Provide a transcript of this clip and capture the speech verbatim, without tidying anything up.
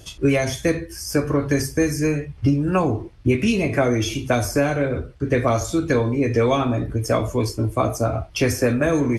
îi aștept să protesteze din nou. E bine că au ieșit aseară câteva sute, o mie de oameni câți au fost în fața C S M-ului